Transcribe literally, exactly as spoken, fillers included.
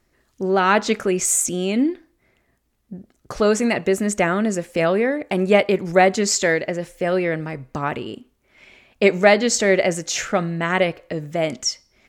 logically seen closing that business down as a failure, and yet it registered as a failure in my body. It registered as a traumatic event